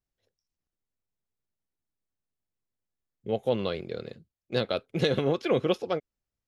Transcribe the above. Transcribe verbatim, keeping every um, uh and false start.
わかんないんだよね。なんか、ね、もちろんフロストバンク